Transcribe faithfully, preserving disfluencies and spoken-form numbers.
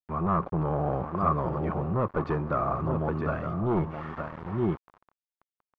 はな、このあの日本のやっぱりジェンダーの問題に